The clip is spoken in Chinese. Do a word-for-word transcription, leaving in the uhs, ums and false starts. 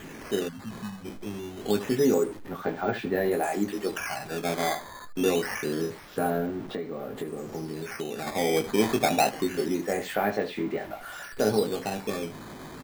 对，嗯，我其实有很长时间以来一直就卡着大概六十三这个这个公斤数，然后我其实是想把体脂率再刷下去一点的，但是我就发现